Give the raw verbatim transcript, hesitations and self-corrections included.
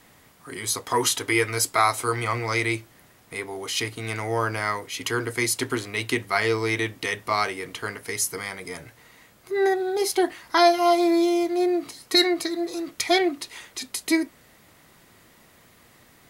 "Are you supposed to be in this bathroom, young lady?" Mabel was shaking in horror now. She turned to face Dipper's naked, violated, dead body and turned to face the man again. "Mister, I, I didn't intend to, to